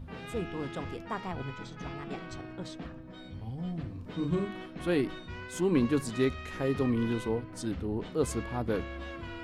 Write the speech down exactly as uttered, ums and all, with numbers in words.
最多的重点，大概我们就是抓那两成二十趴。哦，嗯哼，所以书名就直接开宗明义就说只读二十趴的